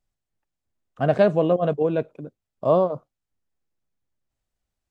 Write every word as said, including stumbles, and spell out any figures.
انا خايف والله وانا بقول لك كده. اه.